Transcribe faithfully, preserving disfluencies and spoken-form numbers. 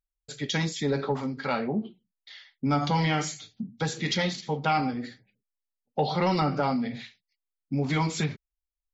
bezpieczeństwie lekowym kraju. Natomiast bezpieczeństwo danych, ochrona danych mówiących